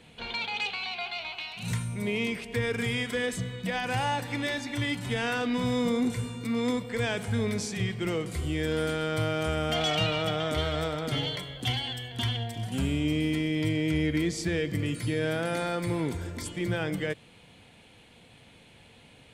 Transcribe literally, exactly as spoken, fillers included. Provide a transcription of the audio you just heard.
Νυχτερίδες κι αράχνες γλυκιά μου μου κρατούν συντροφιά. Γύρισε γλυκιά μου στην αγκαλιά.